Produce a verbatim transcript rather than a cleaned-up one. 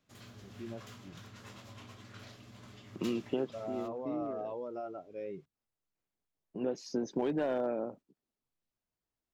في ناس كتير. مم، في ناس كتير هو في هو لا لا رايق. بس اسمه ايه ده؟